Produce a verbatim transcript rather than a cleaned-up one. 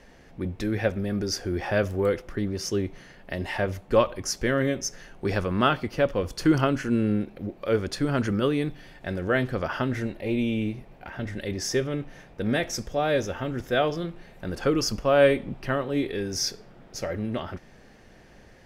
We do have members who have worked previously and have got experience. We have a market cap of two hundred, over two hundred million, and the rank of one hundred eighty, one hundred eighty-seven. The max supply is one hundred thousand, and the total supply currently is, sorry, not one hundred.